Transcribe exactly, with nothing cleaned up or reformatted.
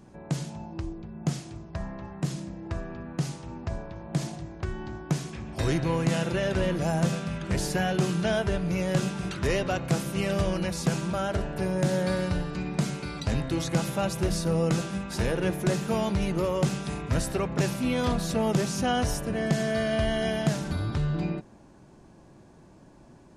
Hoy voy a revelar esa luna de miel de vacaciones en Marte. En tus gafas de sol se reflejó mi voz, nuestro precioso desastre.